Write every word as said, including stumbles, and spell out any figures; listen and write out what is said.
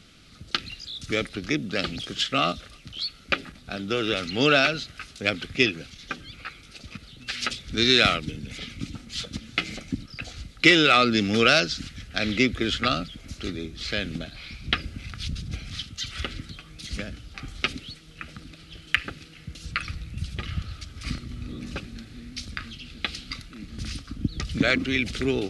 We have to give them Krishna, and those are Muras, we have to kill them. This is our business. Kill all the Muras and give Krishna to the sent man. Okay. That will prove